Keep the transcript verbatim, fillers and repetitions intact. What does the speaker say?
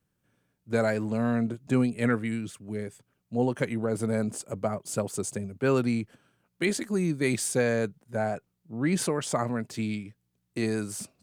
that I learned doing interviews with Molokai residents about self-sustainability. Basically, they said that resource sovereignty is